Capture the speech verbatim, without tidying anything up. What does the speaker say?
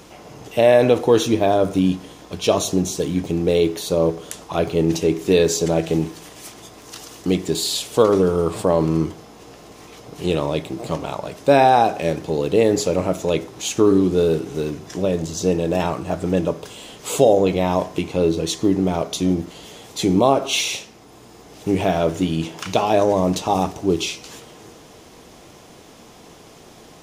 And of course you have the adjustments that you can make. So I can take this and I can make this further from, you know, I can come out like that and pull it in, so I don't have to like screw the, the lenses in and out and have them end up falling out because I screwed them out too too much. You have the dial on top, which